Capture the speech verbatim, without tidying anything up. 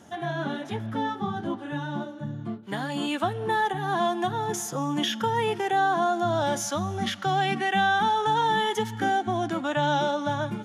Она девка воду брала, на Ивана рано солнышко играло, солнышко играло, девка воду брала.